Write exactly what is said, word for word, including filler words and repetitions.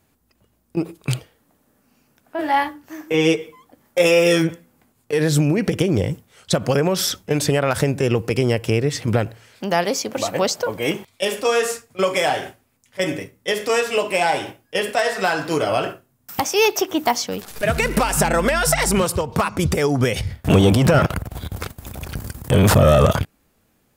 Hola. Eh, eh, eres muy pequeña, ¿eh? O sea, ¿podemos enseñar a la gente lo pequeña que eres? En plan... Dale, sí, por vale, supuesto. Ok. Esto es lo que hay. Gente, esto es lo que hay. Esta es la altura, ¿vale? Así de chiquita soy. ¿Pero qué pasa, Romeo? ¿Es mosto papi T V? Muñequita. Enfadada.